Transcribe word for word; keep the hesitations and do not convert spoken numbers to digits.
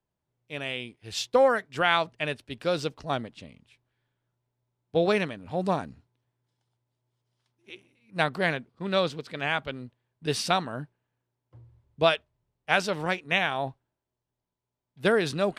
in a historic drought, and it's because of climate change. Well, wait a minute. Hold on. Now, granted, who knows what's going to happen this summer, but as of right now, there is no